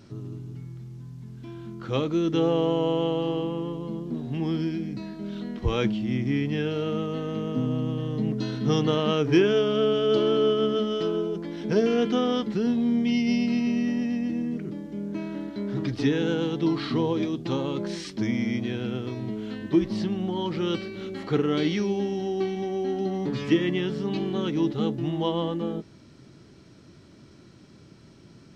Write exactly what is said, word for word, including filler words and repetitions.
Когда мы покинем навек этот мир, где душою так стынем, быть может, в краю, где не знают обмана.